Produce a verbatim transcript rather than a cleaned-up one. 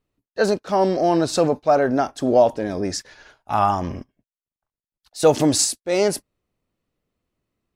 doesn't come on a silver platter, not too often at least. Um, so from fans'